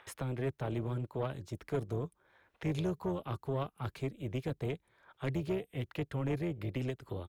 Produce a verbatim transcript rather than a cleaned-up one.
ᱟᱯᱷᱜᱟᱱᱤᱥᱛᱟᱱ ᱨᱮ ᱛᱟᱞᱤᱵᱟᱱ ᱠᱚᱣᱟᱜ ᱡᱤᱛᱠᱟᱹᱨ ᱫᱚ ᱛᱤᱨᱞᱟᱹ ᱠᱚ ᱟᱠᱚᱣᱟᱜ ᱟᱹᱠᱷᱤᱨ ᱤᱫᱤ ᱠᱟᱛᱮ ᱟᱹᱰᱤᱜᱮ ᱮᱴᱠᱮᱴᱚᱬᱮ ᱨᱮ ᱜᱤᱰᱤ ᱞᱮᱫ ᱠᱚᱣᱟ ᱾